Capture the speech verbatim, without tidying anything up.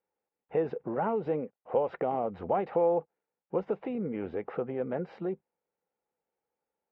His rousing Horse Guards Whitehall was the theme music for the immensely